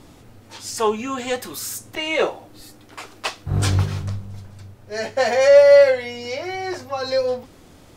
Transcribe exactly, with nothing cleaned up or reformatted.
So you're here to steal? There he is, my little...